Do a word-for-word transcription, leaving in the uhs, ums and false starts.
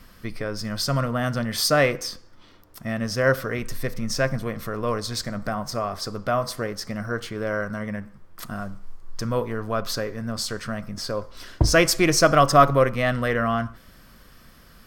because, you know, someone who lands on your site and is there for eight to fifteen seconds waiting for a load is just going to bounce off. So the bounce rate's going to hurt you there, and they're going to uh, demote your website in those search rankings. So site speed is something I'll talk about again later on.